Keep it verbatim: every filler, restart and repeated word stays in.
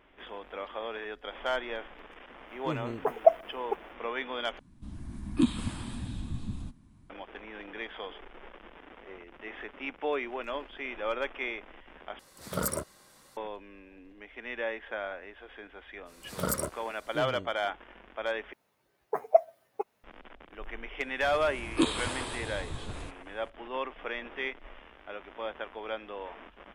o trabajadores de otras áreas. Y bueno, uh-huh. yo provengo de una... hemos tenido ingresos eh, de ese tipo y bueno, sí, la verdad que um, me genera esa esa sensación. Yo buscaba una palabra uh-huh. para, para definir lo que me generaba y realmente era eso. Me da pudor frente a lo que pueda estar cobrando